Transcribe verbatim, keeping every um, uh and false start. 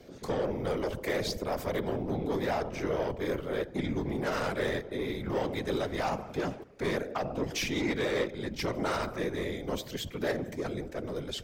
Con l'orchestra faremo un lungo viaggio per illuminare i luoghi della Via Appia, per addolcire le giornate dei nostri studenti all'interno delle scuole.